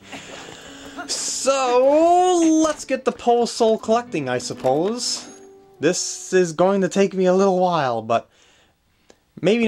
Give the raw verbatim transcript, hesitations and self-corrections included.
So, let's get the Poe Soul collecting, I suppose. This is going to take me a little while, but maybe